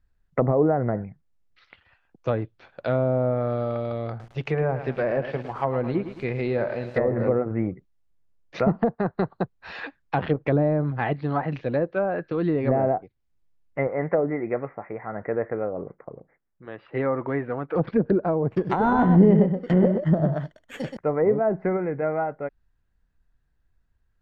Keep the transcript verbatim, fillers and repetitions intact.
طب هقول ألمانيا. طيب. آه دي كده هتبقى آخر محاولة ليك، هي أنت قلت. البرازيل. صح؟ آخر كلام، هعد من واحد لثلاثة تقول لي الإجابة لا لا، الأخيرة. إيه، انت قولي الإجابة الصحيحة، أنا كده كده غلط خلاص. ماشي، هي أورجواي زي ما أنت قلت في الأول. آه. طب ايه بقى الشغل ده بقى؟ طيب.